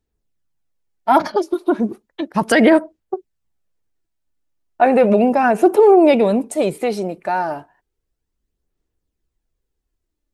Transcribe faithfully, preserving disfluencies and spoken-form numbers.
아, 갑자기요? 아, 근데 뭔가 소통 능력이 원체 있으시니까